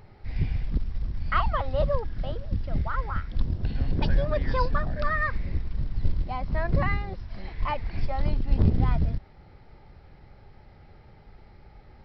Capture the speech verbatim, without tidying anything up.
I'm a little baby chihuahua. I think with chihuahua. Yeah, sometimes at Shelley's we do that.